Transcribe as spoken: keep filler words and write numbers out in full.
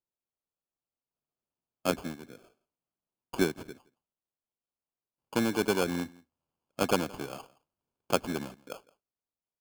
あきずだ。強く。この言葉に、赤松は立ち止まった。